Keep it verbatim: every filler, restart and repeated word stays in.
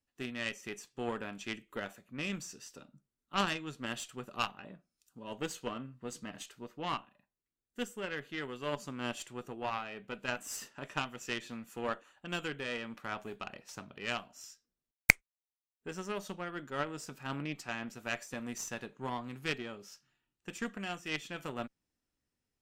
the United States Board on Geographic Name System. I was matched with I, while this one was matched with Y. This letter here was also matched with a Y, but that's a conversation for another day and probably by somebody else. This is also why, regardless of how many times I've accidentally said it wrong in videos, the true pronunciation of the lemon